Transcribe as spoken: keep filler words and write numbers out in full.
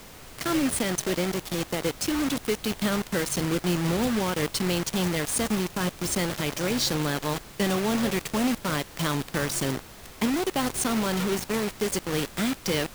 Common sense would indicate that a two hundred fifty pound person would need more water to maintain their seventy-five percent hydration level than a one hundred twenty-five pound person. And what about someone who is very physically active